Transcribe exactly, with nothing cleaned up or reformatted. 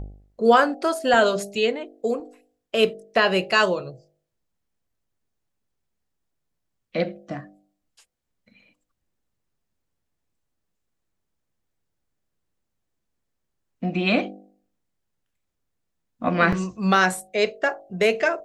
¿Cuántos lados tiene un heptadecágono? Hepta. ¿Diez? ¿O más? M- Más hepta, deca,